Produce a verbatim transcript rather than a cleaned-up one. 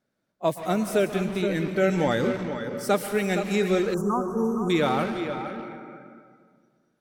of uncertainty and turmoil, suffering and evil is not who we are,